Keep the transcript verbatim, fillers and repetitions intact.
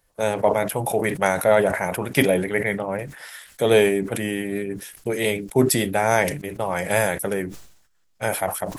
เอ่อประมาณช่วงโควิดมาก็อยากหาธุรกิจอะไรเล็กๆน้อยๆก็เลยพอดีตัวเองพูดจีนได้นิดหน่อยอ่าก็เลยอ่าครับครับ